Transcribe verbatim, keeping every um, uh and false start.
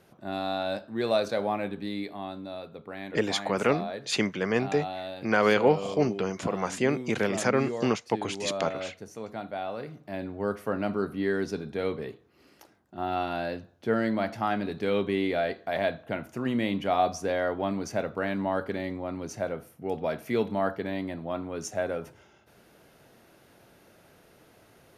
El escuadrón simplemente navegó junto en formación y realizaron unos pocos disparos. Uh, during my time at Adobe, I, I had kind of three main jobs there. One was head of brand marketing, one was head of worldwide field marketing, and one was head of